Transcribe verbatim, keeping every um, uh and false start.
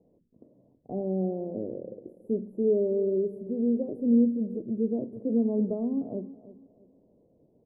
Euh, c'était, euh, c'était déjà, ça nous mettait déjà très bien dans le bain. Euh,